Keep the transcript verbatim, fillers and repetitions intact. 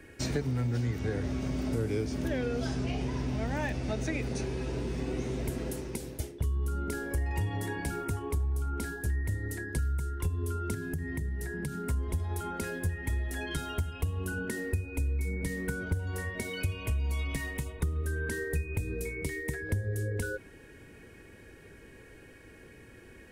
It's hidden underneath there. There it is. There it is. All right, let's eat.